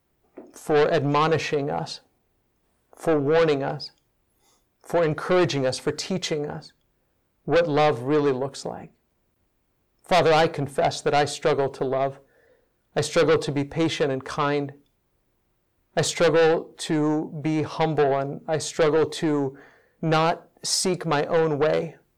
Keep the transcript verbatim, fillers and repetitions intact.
for admonishing us, for warning us, for encouraging us, for teaching us what love really looks like. Father, I confess that I struggle to love. I struggle to be patient and kind. I struggle to be humble, and I struggle to not seek my own way,